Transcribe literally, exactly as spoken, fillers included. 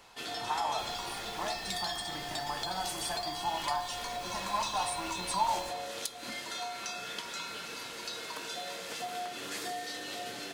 Power. Great defence to begin with, and as we said before the match, it didn't work last week at all.